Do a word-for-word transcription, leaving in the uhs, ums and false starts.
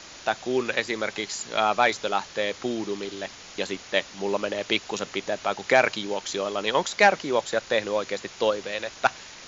että kun esimerkiksi ää, väistö lähtee puudumille ja sitten mulla menee pikkusen pitempään kuin kärkijuoksijoilla, niin onko kärkijuoksijat tehnyt oikeasti toiveen, että